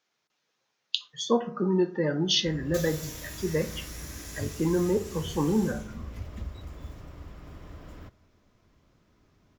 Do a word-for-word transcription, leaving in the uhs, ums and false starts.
Le Centre communautaire Michel-Labadie à Québec a été nommé en son honneur.